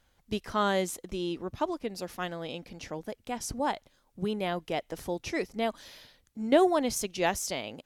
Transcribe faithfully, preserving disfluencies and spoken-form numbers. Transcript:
because the Republicans are finally in control, that guess what? We now get the full truth. Now, no one is suggesting